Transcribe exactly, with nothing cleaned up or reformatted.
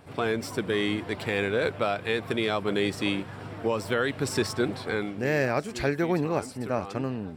plans to be the candidate, but Anthony Albanese was very persistent and 네, 아주 잘 되고 있는 것 같습니다. 저는